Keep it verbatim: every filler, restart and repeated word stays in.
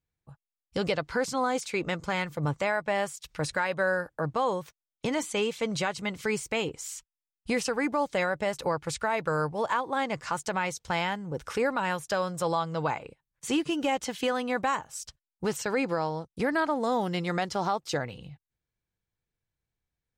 You'll get a personalized treatment plan from a therapist, prescriber, or both in a safe and judgment-free space. Your Cerebral therapist or prescriber will outline a customized plan with clear milestones along the way, so you can get to feeling your best. With Cerebral, you're not alone in your mental health journey.